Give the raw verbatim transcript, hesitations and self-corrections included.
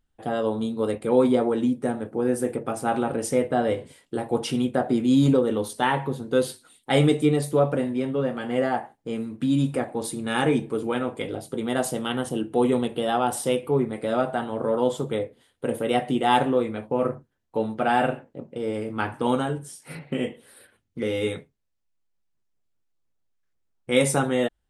cada domingo de que, oye, abuelita, ¿me puedes de que pasar la receta de la cochinita pibil o de los tacos? Entonces, ahí me tienes tú aprendiendo de manera empírica a cocinar y pues bueno, que las primeras semanas el pollo me quedaba seco y me quedaba tan horroroso que prefería tirarlo y mejor comprar eh, McDonald's. Eh, esa mera.